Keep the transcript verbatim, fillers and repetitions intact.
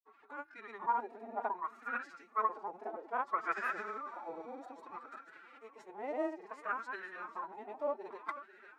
Este mes estamos en el lanzamiento de